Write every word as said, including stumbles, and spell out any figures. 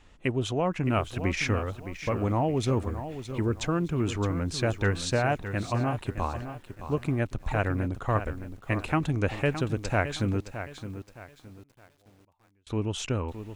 It was large enough to be sure, but when all was over, he returned to his room and sat there sad and unoccupied, looking at the pattern in the carpet, and counting the heads of the tacks in the little stove.